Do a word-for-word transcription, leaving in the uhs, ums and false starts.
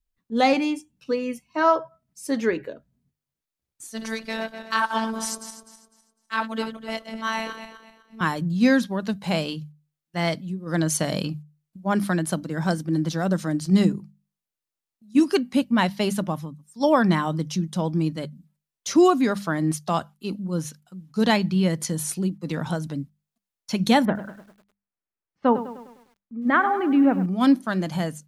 Ladies, please help Cedrica. Cedrica, I almost, I would have bet my, my year's worth of pay that you were going to say one friend had slept with your husband and that your other friends knew. You could pick my face up off of the floor now that you told me that two of your friends thought it was a good idea to sleep with your husband together. So not only do you have one friend that has